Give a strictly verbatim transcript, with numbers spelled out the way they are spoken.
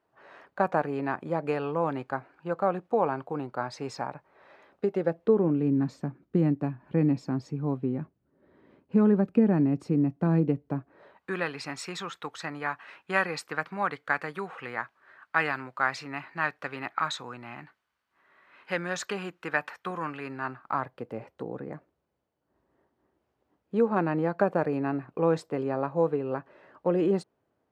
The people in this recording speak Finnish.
Katariina Jagellonika, joka oli Puolan kuninkaan sisar, pitivät Turun linnassa pientä renessanssihovia. He olivat keränneet sinne taidetta, ylellisen sisustuksen ja järjestivät muodikkaita juhlia ajanmukaisine näyttävine asuineen. He myös kehittivät Turun linnan arkkitehtuuria. Juhanan ja Katariinan loistelijalla hovilla oli